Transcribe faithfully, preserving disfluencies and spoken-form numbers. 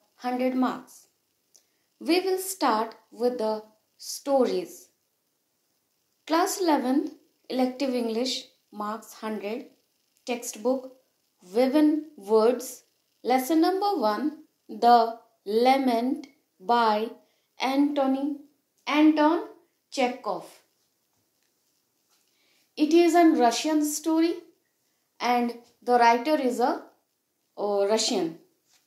one hundred marks. We will start with the stories. Class eleventh, Elective English, marks one hundred. Textbook, Woven Words. Lesson number one, The Lament by Antony, Anton Chekhov. It is a Russian story and the writer is a oh, Russian.